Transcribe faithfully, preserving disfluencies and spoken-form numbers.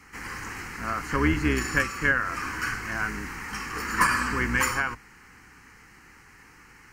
uh, so easy to take care of. And yes, we may have